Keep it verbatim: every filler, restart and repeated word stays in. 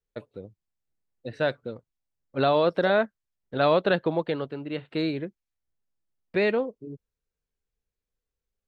Exacto, exacto. O la otra, la otra es como que no tendrías que ir, pero